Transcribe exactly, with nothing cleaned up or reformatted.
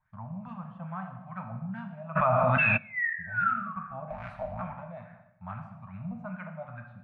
ரொம்ப வருஷமா என் கூட ஒன்னா வேலை பார்த்தவரு வேலை விட்டு போறேன்னு சொன்ன உடனே மனசுக்கு ரொம்ப சங்கடமா இருந்துச்சு.